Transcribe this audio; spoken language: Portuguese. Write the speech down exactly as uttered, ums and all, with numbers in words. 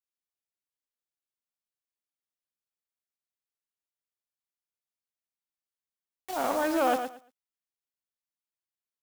Ah, mas ó.